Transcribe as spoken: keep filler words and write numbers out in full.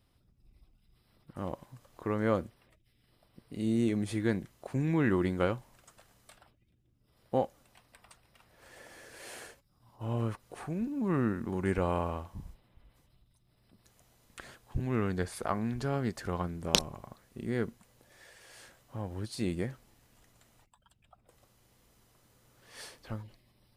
어, 그러면 이 음식은 국물 요리인가요? 어, 아, 국물 요리라. 국물 요리인데 쌍잡이 들어간다. 이게, 아, 뭐지, 이게? 장,